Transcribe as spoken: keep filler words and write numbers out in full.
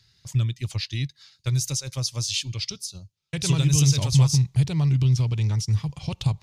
damit ihr versteht, dann ist das etwas, was ich unterstütze. Hätte, so, man, übrigens auch machen, hätte man übrigens auch bei den ganzen Hot Tub